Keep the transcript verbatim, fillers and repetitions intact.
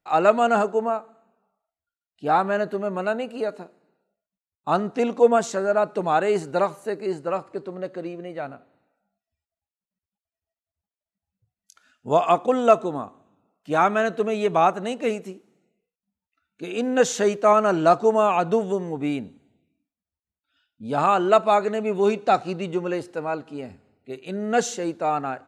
الم انہکما، کیا میں نے تمہیں منع نہیں کیا تھا، ان تلکما الشجرہ، تمہارے اس درخت سے کہ اس درخت کے تم نے قریب نہیں جانا، وَأَقُلْ لَكُمَا، کیا میں نے تمہیں یہ بات نہیں کہی تھی کہ ان الشیطان لکما عدو مبین۔ یہاں اللہ پاک نے بھی وہی تاکیدی جملے استعمال کیے ہیں کہ ان الشیطان،